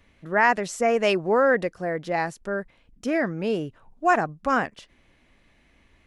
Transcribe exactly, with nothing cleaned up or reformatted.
I'd rather say they were, declared Jasper. Dear me, what a bunch!